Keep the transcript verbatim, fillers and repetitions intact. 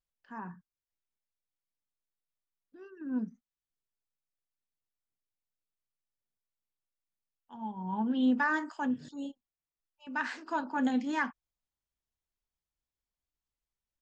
ค่ะอืมอ๋อมีบ้านคนที่มีบ้านคนคนหนึ่งที่อยาก